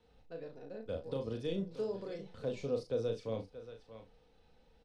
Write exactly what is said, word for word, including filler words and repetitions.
Наверное, да? Да. Вот. Добрый день. Добрый. Хочу рассказать вам